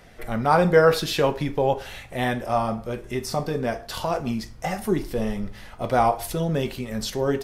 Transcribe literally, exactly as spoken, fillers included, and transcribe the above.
I'm not embarrassed to show people, and um, but it's something that taught me everything about filmmaking and storytelling.